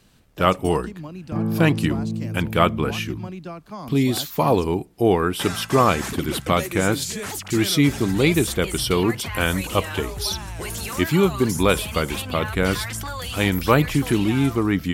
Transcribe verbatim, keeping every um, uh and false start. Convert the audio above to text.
dot org. Thank you, and God bless you. Please follow or subscribe to this podcast to receive the latest episodes and updates. If you have been blessed by this podcast, I invite you to leave a review.